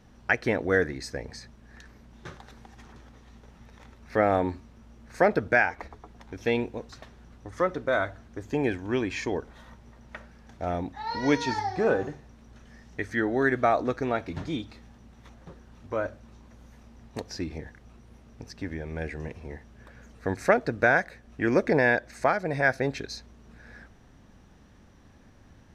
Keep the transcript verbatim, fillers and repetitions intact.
I can't wear these things. From front to back, the thing, whoops, from front to back, the thing is really short, um, which is good if you're worried about looking like a geek. But let's see here. Let's give you a measurement here. From front to back, you're looking at five and a half inches.